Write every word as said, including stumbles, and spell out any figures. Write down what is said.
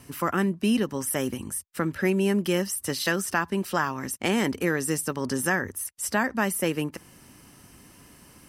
for unbeatable savings. From premium gifts to show-stopping flowers and irresistible desserts. Start by saving... Th-